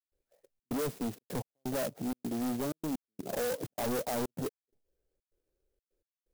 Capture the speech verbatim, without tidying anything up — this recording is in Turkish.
biliyorsun çok fazla film, televizyon o abi abi